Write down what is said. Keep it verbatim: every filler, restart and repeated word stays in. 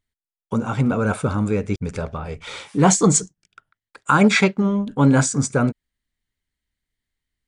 Und Achim, aber dafür haben wir ja dich mit dabei. Lasst uns einchecken und lasst uns dann